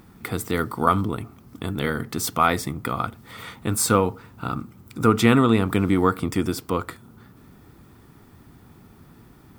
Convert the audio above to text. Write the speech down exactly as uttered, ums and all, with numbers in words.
because they're grumbling and they're despising God. And so, um, though generally I'm going to be working through this book